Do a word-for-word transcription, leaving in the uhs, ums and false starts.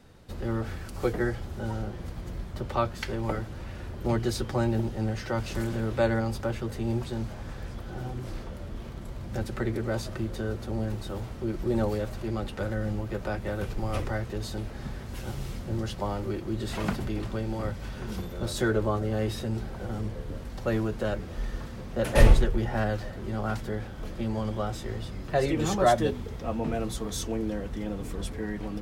They were quicker uh, to pucks. They were more disciplined in, in their structure. They were better on special teams, and um, that's a pretty good recipe to, to win. So we, we know we have to be much better, and we'll get back at it tomorrow in practice and um, and respond. We we just need to be way more assertive on the ice and um, play with that that edge that we had, you know, after game one of last series. How do you Steve, describe how much did uh, momentum sort of swing there at the end of the first period when